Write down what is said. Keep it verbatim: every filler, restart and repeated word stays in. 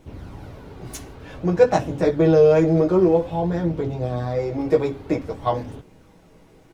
มึงก็ตัดสินใจไปเลยมึงก็รู้ว่าพ่อแม่มึงเป็นยังไงมึงจะไปติดกับความ